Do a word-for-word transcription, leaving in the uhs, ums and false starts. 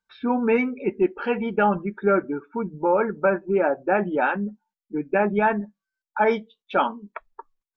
Xu Ming était président du club de football basé à Dalian, le Dalian Haichang.